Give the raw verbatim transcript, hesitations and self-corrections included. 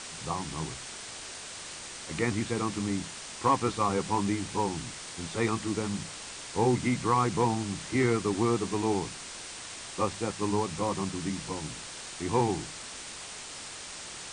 thou knowest. Again he said unto me, Prophesy upon these bones, and say unto them, O ye dry bones, hear the word of the Lord. Thus saith the Lord God unto these bones, Behold,